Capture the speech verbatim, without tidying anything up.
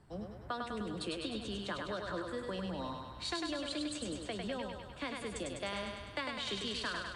帮助您决定及掌握投资规模。上游申请费用看似简单，但实际上